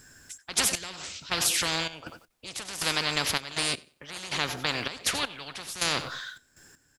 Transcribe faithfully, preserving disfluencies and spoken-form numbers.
I just love how strong each of these women in your family really have been, right? Through a lot of the